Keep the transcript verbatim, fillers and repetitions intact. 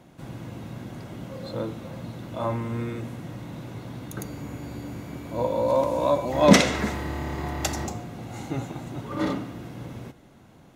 So, um, oh, oh, oh, oh, oh.